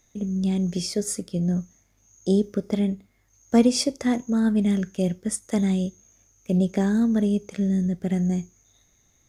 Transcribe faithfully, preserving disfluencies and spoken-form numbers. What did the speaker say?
ഞാൻ വിശ്വസിക്കുന്നു. ഈ പുത്രൻ പരിശുദ്ധാത്മാവിനാൽ ഗർഭസ്ഥനായി കന്യകാമറിയത്തിൽ നിന്ന് പിറന്ന്